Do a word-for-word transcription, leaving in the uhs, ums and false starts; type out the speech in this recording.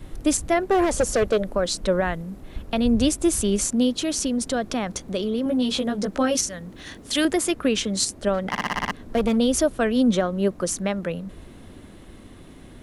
Distemper has a certain course to run, and in this disease, nature seems to attempt the elimination of the poison through the secretions thrown by the nasopharyngeal mucous membrane.